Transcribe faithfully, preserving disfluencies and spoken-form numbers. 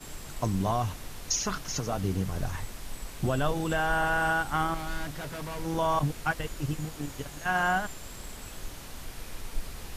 अल्लाह सख्त सजा देने वाला है। वलौला अन कतबल्लाहु अलैहिमुल जज़ा,